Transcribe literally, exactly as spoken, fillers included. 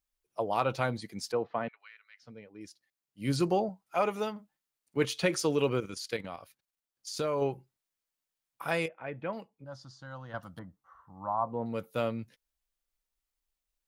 a lot of times you can still find a way to make something at least usable out of them, which takes a little bit of the sting off. So I I don't necessarily have a big problem with them.